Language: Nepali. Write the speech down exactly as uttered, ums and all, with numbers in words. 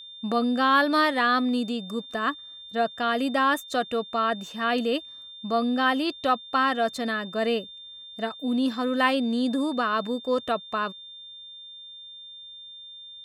बङ्गालमा रामनिधि गुप्ता र कालिदास चट्टोपाध्यायले बङ्गाली टप्पा रचना गरे र उनीहरूलाई निधु बाबुको टप्पा